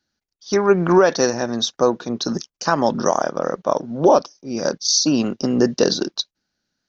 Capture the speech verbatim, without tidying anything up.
He regretted having spoken to the camel-driver about what he had seen in the desert.